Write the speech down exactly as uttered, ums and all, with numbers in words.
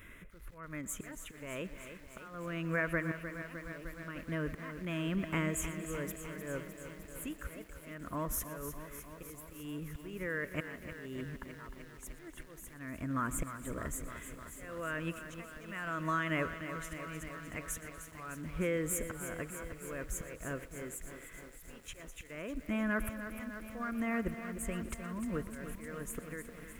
performance yesterday, following Reverend, Reverend, Reverend, Reverend, you might know that name, as he was part of Secret, and also is the leader at the Spiritual Center in Los Angeles. So uh, you can check him out online. I posted an excerpt on his uh, website of his speech yesterday, and our, and our forum there, the Band Saint Tone, with our fearless leader,